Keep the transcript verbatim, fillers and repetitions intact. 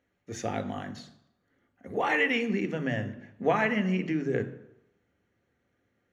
the sidelines. Like, why did he leave him in? Why didn't he do that?